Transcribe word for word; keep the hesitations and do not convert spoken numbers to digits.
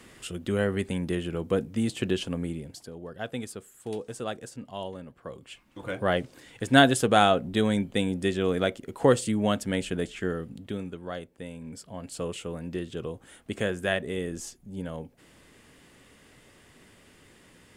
So do everything digital, but these traditional mediums still work. I think it's a full, it's a, like, it's an all-in approach. Okay. Right. It's not just about doing things digitally. Like, of course, you want to make sure that you're doing the right things on social and digital, because that is, you know,